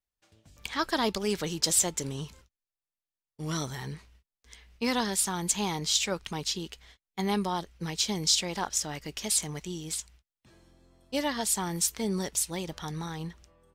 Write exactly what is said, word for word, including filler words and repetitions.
How could I believe what he just said to me? Well then. Yura Hassan's hand stroked my cheek, and then brought my chin straight up so I could kiss him with ease. Yura Hassan's thin lips laid upon mine.